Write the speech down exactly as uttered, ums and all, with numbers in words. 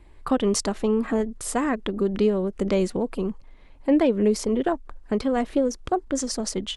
Cotton stuffing had sagged a good deal with the day's walking, and they've loosened it up until I feel as plump as a sausage.